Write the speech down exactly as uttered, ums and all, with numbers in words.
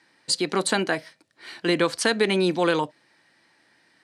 procent. Lidovce by nyní volilo